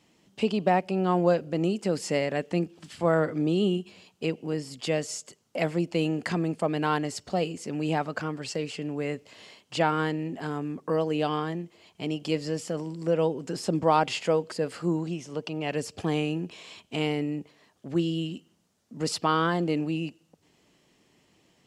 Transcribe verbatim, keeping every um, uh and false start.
Piggybacking on what Benito said, I think for me, it was just everything coming from an honest place. And we have a conversation with John um, early on, and he gives us a little, some broad strokes of who he's looking at us playing. And we respond and we